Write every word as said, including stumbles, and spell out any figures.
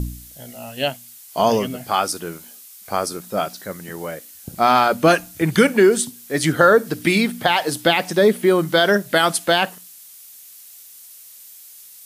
And uh, yeah, all of the there. positive, positive thoughts coming your way. Uh, but in good news, as you heard, the Beeve Pat is back today, feeling better, bounced back.